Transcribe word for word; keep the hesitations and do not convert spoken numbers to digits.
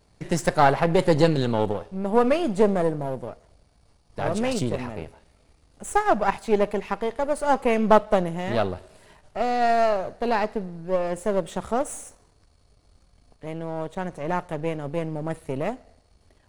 الاستقالة حبيت أجمل الموضوع. هو ما يتجمل الموضوع. لا تحكي لي الحقيقة. صعب أحكي لك الحقيقة بس أوكي نبطنها. يلا. آه طلعت بسبب شخص لأنه كانت علاقة بينه وبين ممثلة